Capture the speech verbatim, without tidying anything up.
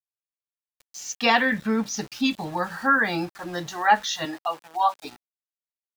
Scattered groups of people were hurrying from the direction of walking.